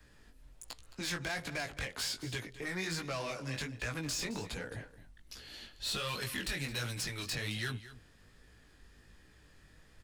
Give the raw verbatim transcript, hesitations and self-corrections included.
These are back-to-back picks. They took Andy Isabella, and they took Devin Singletary. So if you're taking Devin Singletary, you're